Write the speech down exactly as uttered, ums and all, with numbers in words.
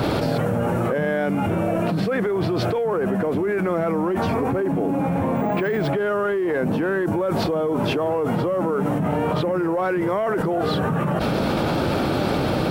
and to see if it was a story, because we didn't know how to reach the people. Case Gary and Jerry Bledsoe, the Charlotte Observer, started writing articles